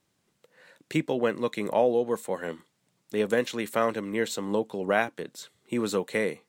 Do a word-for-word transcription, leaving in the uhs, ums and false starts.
People went looking all over for him. They eventually found him near some local rapids. He was okay.